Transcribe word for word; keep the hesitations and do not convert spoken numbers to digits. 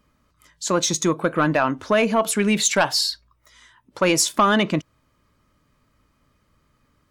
So let's just do a quick rundown. Play helps relieve stress. Play is fun and can